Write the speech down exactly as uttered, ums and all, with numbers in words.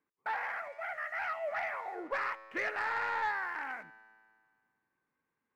Killing!